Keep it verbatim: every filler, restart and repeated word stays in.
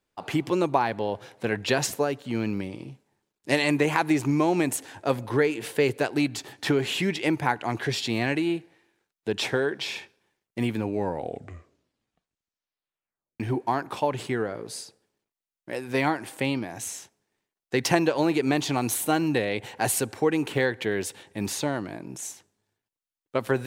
people in the Bible that are just like you and me. And, and they have these moments of great faith that lead to a huge impact on Christianity, the church, and even the world. And who aren't called heroes. Right? They aren't famous. They tend to only get mentioned on Sunday as supporting characters in sermons. But for